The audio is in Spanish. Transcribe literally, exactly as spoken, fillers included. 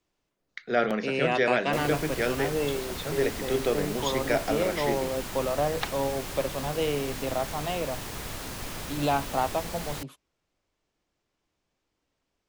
La eh, organización lleva el atacan a nombre las oficial de personas de, Asociación del de, de, Instituto de de color de Música piel Al-Rashidi. o de color al- o personas de, de raza negra y las tratan como si